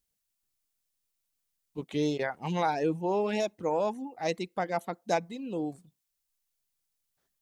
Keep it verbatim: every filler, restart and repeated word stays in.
Porque, ah, vamos lá, eu vou, reprovo, aí tem que pagar a faculdade de novo.